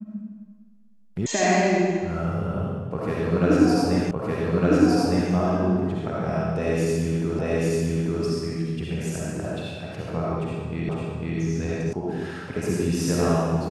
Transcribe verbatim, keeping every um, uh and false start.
Sério? Aham, porque no Brasil são, porque no Brasil são meio maluco de pagar dez mil, dez mil, doze mil de, de mensalidade. Aqui eu pago tipo mil, tipo mil e duzentos por preço de, sei lá, uns